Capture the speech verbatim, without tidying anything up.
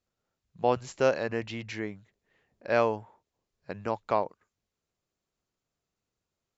Monster Energy Drink Elle and Knockout